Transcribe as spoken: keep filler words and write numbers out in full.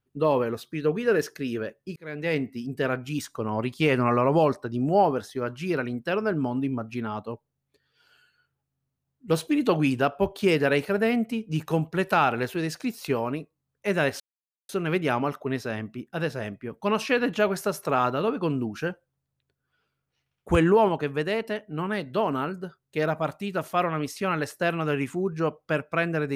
dove lo spirito guida descrive i credenti interagiscono o richiedono a loro volta di muoversi o agire all'interno del mondo immaginato. Lo spirito guida può chiedere ai credenti di completare le sue descrizioni ed adesso ne vediamo alcuni esempi. Ad esempio, conoscete già questa strada? Dove conduce? Quell'uomo che vedete non è Donald, che era partito a fare una missione all'esterno del rifugio per prendere dei